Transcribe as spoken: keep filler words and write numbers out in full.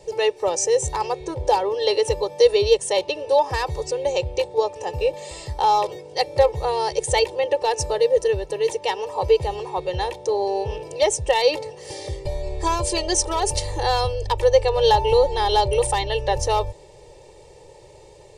By process. আমার তো দারুণ লেগেছে করতে, ভেরি এক্সাইটিং। তো হ্যাঁ প্রচণ্ড হেকটিক ওয়ার্ক থাকে, একটা এক্সাইটমেন্টও কাজ করে ভেতরে ভেতরে যে কেমন হবে কেমন হবে না। তো ইয়েস ট্রাইড, হ্যাঁ ফিঙ্গার্স ক্রসড। আপনাদের কেমন লাগলো না লাগলো ফাইনাল টাচ আপ